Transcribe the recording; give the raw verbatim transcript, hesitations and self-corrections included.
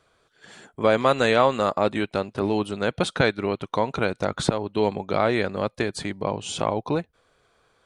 Vai mana jaunā adjutante lūdzu nepaskaidrotu konkrētāk savu domu gājienu attiecībā uz saukli?